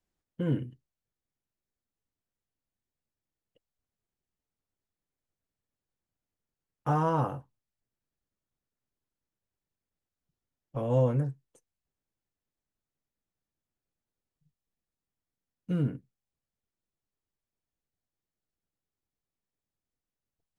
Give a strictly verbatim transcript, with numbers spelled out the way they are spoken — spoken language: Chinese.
嗯，啊，哦，那嗯